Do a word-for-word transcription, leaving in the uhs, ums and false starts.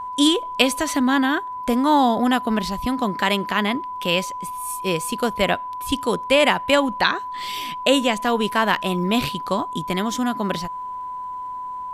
Y esta semana tengo una conversación con Karen Cannon, que es eh, psicotera- psicoterapeuta. Ella está ubicada en México y tenemos una conversación